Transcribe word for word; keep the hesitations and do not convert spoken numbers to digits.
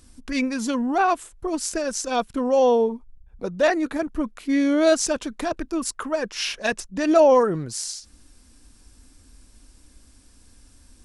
Shopping is a rough process after all, but then you can procure such a capital scratch at Delorme's.